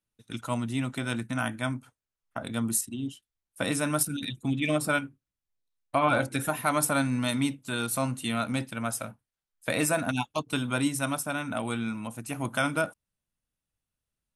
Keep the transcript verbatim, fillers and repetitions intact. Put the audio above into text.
الكومودينو كده الاتنين على الجنب، جنب السرير. فاذا مثلا الكومودينو مثلا، اه ارتفاعها مثلا مية سنتي متر مثلا، فاذا انا هحط البريزه مثلا او المفاتيح والكلام ده.